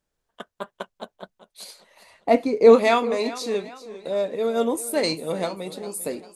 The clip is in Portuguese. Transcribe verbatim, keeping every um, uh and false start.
É que eu realmente, eh, eu eu não sei, eu realmente não sei.